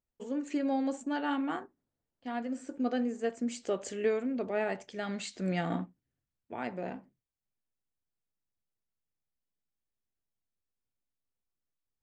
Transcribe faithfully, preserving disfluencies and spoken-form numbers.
Uzun bir film olmasına rağmen kendini sıkmadan izletmişti, hatırlıyorum da bayağı etkilenmiştim ya. Vay be.